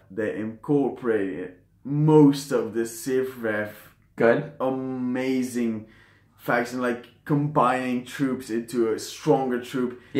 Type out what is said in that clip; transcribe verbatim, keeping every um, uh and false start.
They incorporated most of the Civ Rev good amazing faction, like combining troops into a stronger troop.